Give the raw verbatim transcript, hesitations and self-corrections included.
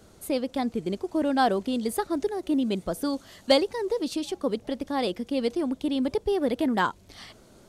සේවකයන් තිදෙනෙකු කොරෝනා රෝගීන් ලෙස හඳුනා ගැනීමෙන් පසු වැලිකන්ද විශේෂ කොවිඩ් ප්‍රතිකාර ඒකකයේ වෙත යොමු කිරීමට පියවර ගනුණා.